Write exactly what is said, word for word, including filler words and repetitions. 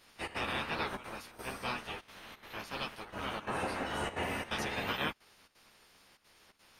Secretaría de la Guardia Sur del Valle, casa del doctor Álvarez. La secretaria